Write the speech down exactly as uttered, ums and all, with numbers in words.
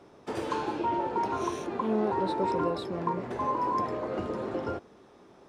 Let's go for this one.